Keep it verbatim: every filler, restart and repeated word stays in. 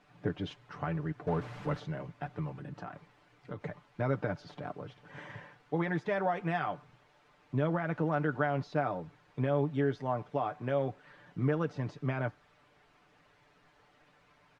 They're just trying to report what's known at the moment in time. Okay, now that that's established, what we understand right now, no radical underground cell, no years-long plot, no militant manifesto